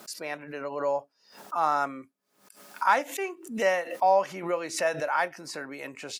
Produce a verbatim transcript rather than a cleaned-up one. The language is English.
expanded it a little. Um, I think that all he really said that I'd consider to be interest,